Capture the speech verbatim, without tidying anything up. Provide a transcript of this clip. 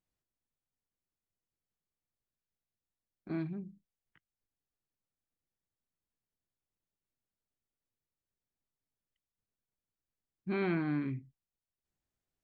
Hı hı. Hmm.